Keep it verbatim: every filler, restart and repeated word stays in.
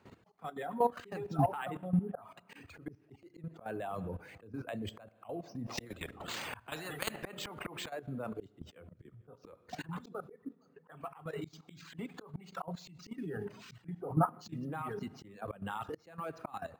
Palermo ist auch davon. Du bist in Palermo. Das ist eine Stadt auf Sizilien. Also wenn, wenn schon klugscheißen, dann richtig irgendwie. So. Aber, aber ich, ich fliege doch nicht auf Sizilien. Ich fliege doch nach Sizilien. Nach Sizilien, aber nach ist ja neutral.